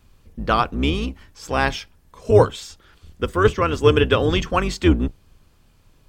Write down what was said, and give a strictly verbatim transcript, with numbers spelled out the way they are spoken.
dot me slash course. The first run is limited to only twenty students.